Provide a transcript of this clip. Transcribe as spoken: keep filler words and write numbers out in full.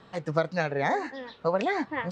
ಆಯ್ತು ಬರ್ತೀನಿ ನೋಡ್ರಿ. ಹೋಗ್ಬರ್ಲಾ?